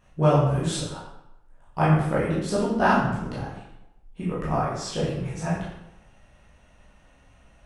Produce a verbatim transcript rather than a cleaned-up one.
"Well, no, sir. I'm afraid it's settled down for the day," he replies, shaking his head.